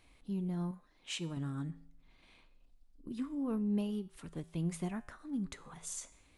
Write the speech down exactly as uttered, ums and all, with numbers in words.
You know, she went on, you were made for the things that are coming to us.